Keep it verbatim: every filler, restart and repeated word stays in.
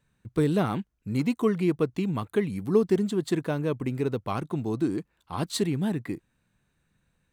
இப்ப எல்லாம் நிதிக் கொள்கைய பத்தி மக்கள் இவ்ளோ தெரிஞ்சு வச்சிருக்காங்க அப்படிங்கறத பார்க்கும்போது ஆச்சரியமா இருக்கு.